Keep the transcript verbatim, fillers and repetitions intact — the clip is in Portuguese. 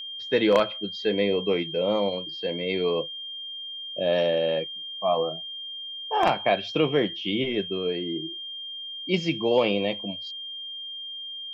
estereótipo de ser meio doidão, de ser meio, é, como fala, ah, cara, extrovertido e easygoing, né, como